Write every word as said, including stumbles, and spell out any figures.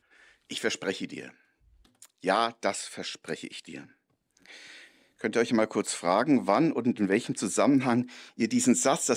Ich verspreche dir. Ja, das verspreche ich dir. Könnt ihr euch mal kurz fragen, wann und in welchem Zusammenhang ihr diesen Satz,